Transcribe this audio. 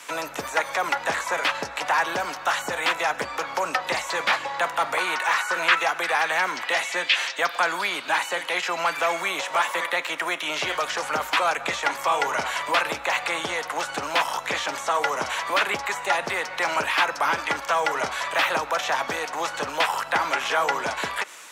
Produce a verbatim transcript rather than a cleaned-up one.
انت تزكمت تخسر كي تعلمت تحسر يدي عبيد بالبن تحسب تبقى بعيد احسن يدي عبيد على الهم تحسد يبقى الويد نحسك تعيش وما تضويش بحثك تاكي تويتي نجيبك شوف الافكار كيش مفورة نوريك حكايات وسط المخ كيش مصورة نوريك استعداد تم الحرب عندي مطولة رحلة وبرشا عباد وسط المخ تعمل جولة